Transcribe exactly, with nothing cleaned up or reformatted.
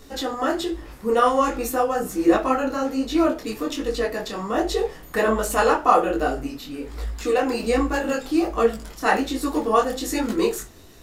चम्मच भुना हुआ और पिसा हुआ जीरा पाउडर डाल दीजिए और थ्री फोर छोटे चाय का चम्मच गरम मसाला पाउडर डाल दीजिए। चूल्हा मीडियम पर रखिए और सारी चीज़ों को बहुत अच्छे से मिक्स